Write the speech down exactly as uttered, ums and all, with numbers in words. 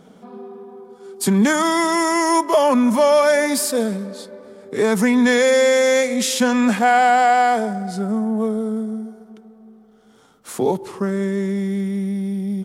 to newborn voices. Every nation has a word for praise.